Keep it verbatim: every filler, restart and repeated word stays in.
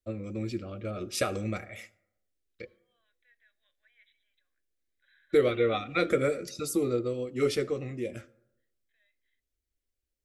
很多东西，然后就要下楼买，对吧？对吧？那可能吃素的都有些共同点。